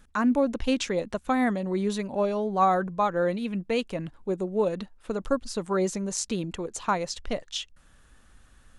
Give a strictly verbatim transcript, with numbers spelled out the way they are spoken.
On board the Patriot, the firemen were using oil, lard, butter, and even bacon with the wood for the purpose of raising the steam to its highest pitch.